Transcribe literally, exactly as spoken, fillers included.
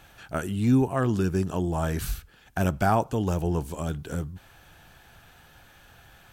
Uh, you are living a life at about the level of uh, uh,